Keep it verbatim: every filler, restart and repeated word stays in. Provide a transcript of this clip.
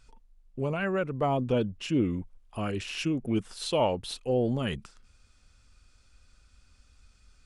When I read about that Jew, I shook with sobs all night.